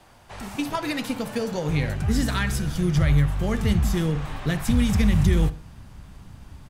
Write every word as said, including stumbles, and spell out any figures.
He's probably going to kick a field goal here. This is honestly huge right here. Fourth and two. Let's see what he's going to do.